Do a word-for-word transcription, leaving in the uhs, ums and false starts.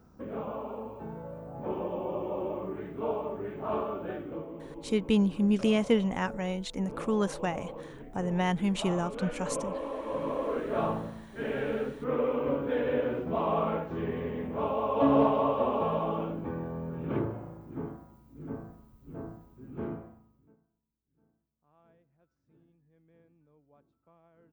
She had been humiliated and outraged in the cruelest way by the man whom she loved and trusted.